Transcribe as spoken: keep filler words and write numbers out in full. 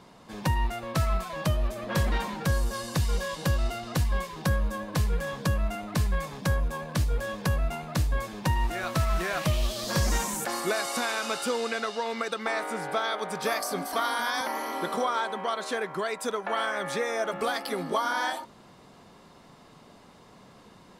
Last time I tuned in the room, made the masses vibe with the Jackson five. The quad and brought a shade of gray to the rhymes, yeah, the black and white.